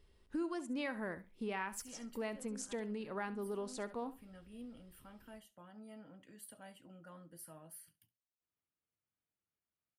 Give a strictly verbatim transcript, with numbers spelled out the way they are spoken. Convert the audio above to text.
Who was near her? He asked, glancing sternly around the little circle. In Frankreich, Spanien und Österreich, Ungarn besaß.